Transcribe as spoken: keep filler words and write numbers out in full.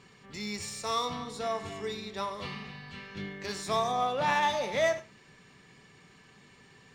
these songs of freedom, 'cause all I ever